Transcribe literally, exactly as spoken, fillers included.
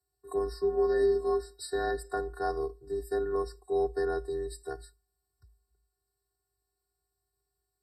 El consumo de higos se ha estancado, dicen los cooperativistas.